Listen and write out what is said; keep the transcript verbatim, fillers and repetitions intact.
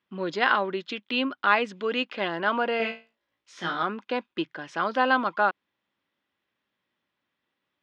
म्हजे आवडीची टीम आयज बरी खेळना मरे. सामकें पिकासांव जालां म्हाका.